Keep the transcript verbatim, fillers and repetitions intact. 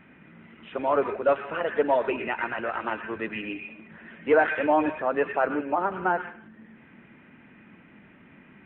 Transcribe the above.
شما رو به خدا فرق ما بین عمل و عمل رو ببینید. یه وقت امام صادق فرمود محمد